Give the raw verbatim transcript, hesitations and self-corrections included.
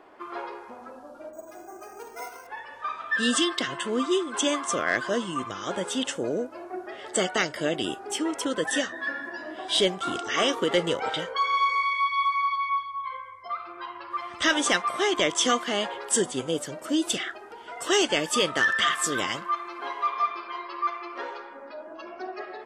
已经长出硬尖嘴儿和羽毛的鸡雏，在蛋壳里啾啾地叫，身体来回地扭着。它们想快点敲开自己那层盔甲，快点见到大自然。